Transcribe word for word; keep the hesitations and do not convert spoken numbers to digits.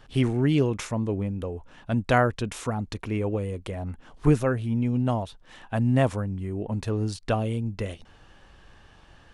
He reeled from the window, and darted frantically away again, whither he knew not, and never knew until his dying day.